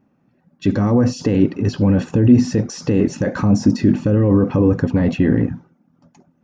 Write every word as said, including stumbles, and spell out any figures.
Jigawa State is one of thirty-six states that constitute Federal Republic of Nigeria.